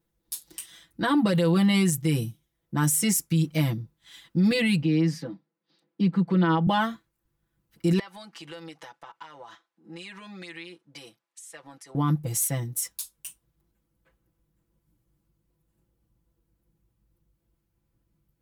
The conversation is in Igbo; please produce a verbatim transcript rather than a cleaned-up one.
Na mgbede Wednesday na six p m mmiri ga-ezo. Ikuku na-agba eleven kilometers per hour na iru mmiri dị seventy-one percent.